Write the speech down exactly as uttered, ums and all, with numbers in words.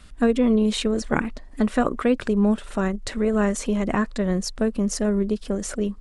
Hojo knew she was right, and felt greatly mortified to realize he had acted and spoken so ridiculously.